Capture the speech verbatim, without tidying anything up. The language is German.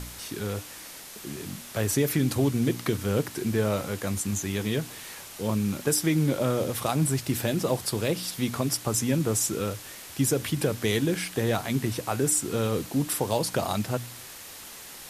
äh, bei sehr vielen Toten mitgewirkt in der äh, ganzen Serie. Und deswegen äh, fragen sich die Fans auch zu Recht, wie konnte es passieren, dass äh, dieser Peter Baelish, der ja eigentlich alles äh, gut vorausgeahnt hat,